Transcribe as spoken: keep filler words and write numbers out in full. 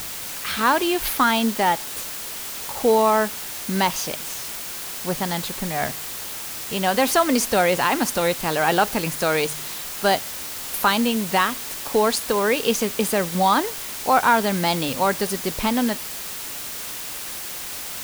how do you find that core message with an entrepreneur? You know, there's so many stories. I'm a storyteller. I love telling stories. But finding that core story, is it is there one or are there many? Or does it depend on the